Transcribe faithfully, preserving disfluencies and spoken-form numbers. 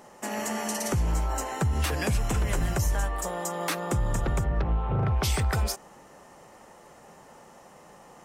Je ne joue plus les mêmes accords.